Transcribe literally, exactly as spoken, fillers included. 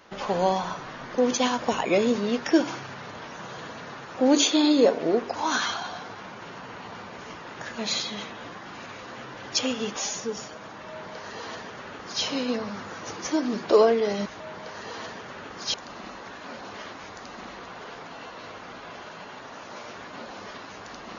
婆孤家寡人一个，无牵也无挂。可是这一次却有这么多人。